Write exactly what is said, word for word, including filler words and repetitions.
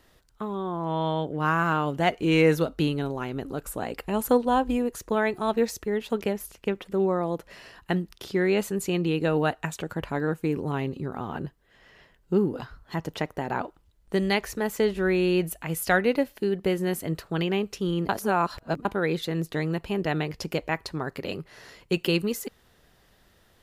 Oh, wow. That is what being in alignment looks like. I also love you exploring all of your spiritual gifts to give to the world. I'm curious in San Diego what astrocartography line you're on. Ooh, have to check that out. The next message reads, I started a food business in twenty nineteen, cut off of operations during the pandemic to get back to marketing. It gave me